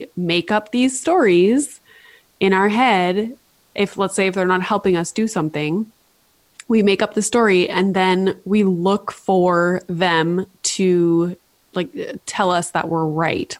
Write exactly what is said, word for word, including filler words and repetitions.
make up these stories in our head. If, let's say, if they're not helping us do something, we make up the story and then we look for them to like tell us that we're right